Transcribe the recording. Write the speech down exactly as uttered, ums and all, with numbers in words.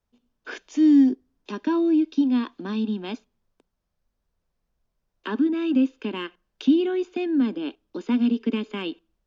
普通、高尾行きが参ります。危ないですから、黄色い線までお下がりください。